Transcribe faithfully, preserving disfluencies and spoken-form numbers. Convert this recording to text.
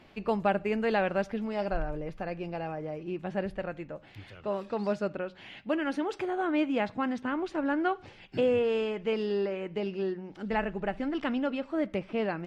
y compartiendo, y la verdad es que es muy agradable estar aquí en Garabaya y pasar este ratito con, con vosotros. Bueno, nos hemos quedado a medias, Juan. Estábamos hablando eh, del, del, de la recuperación del Camino Viejo de Tejeda.